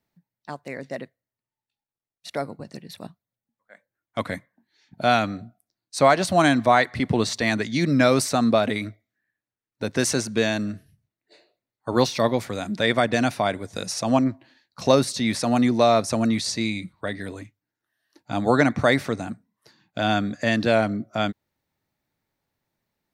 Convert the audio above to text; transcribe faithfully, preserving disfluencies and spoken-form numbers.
out there that have struggled with it as well. Okay. Okay. Um, so I just want to invite people to stand that you know somebody that this has been a real struggle for them. They've identified with this. Someone close to you, someone you love, someone you see regularly. Um, we're going to pray for them. Um, and um, um,